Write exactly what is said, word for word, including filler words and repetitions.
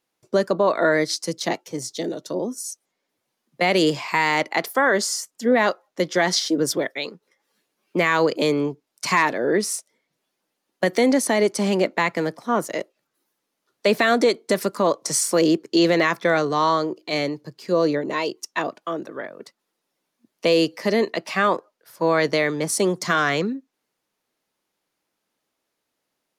inexplicable urge to check his genitals. Betty had, at first, threw out the dress she was wearing, now in tatters, but then decided to hang it back in the closet. They found it difficult to sleep, even after a long and peculiar night out on the road. They couldn't account for their missing time